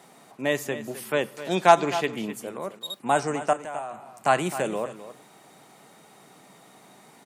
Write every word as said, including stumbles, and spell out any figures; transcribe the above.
mese, bufet, în cadrul ședințelor, majoritatea tarifelor